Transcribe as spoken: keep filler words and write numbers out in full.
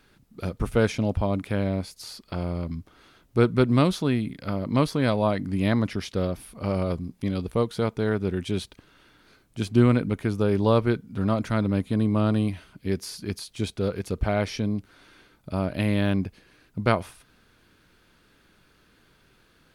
uh, professional podcasts, um, but but mostly uh, mostly I like the amateur stuff. Uh, you know, the folks out there that are just just doing it because they love it. They're not trying to make any money. It's it's just a it's a passion, uh, and about.